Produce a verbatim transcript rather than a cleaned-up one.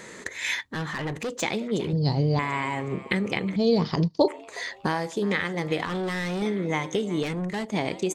Ờ, họ là một cái trải nghiệm, gọi là, anh cảm thấy là hạnh phúc. Ờ, khi mà anh làm việc online á là cái gì anh có thể chia